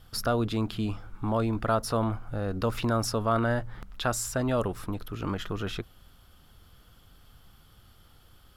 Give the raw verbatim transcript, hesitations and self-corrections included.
Zostały dzięki moim pracom dofinansowane. Czas seniorów. Niektórzy myślą, że się